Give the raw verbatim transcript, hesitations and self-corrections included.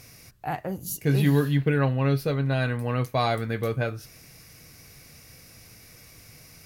Because uh, you were you put it on one oh seven point nine and one oh five, and they both had this.